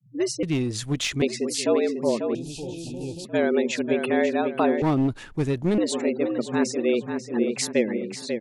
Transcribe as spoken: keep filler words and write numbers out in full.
This it is which makes it so important. The experiment should be carried out by one with administrative capacity and experience.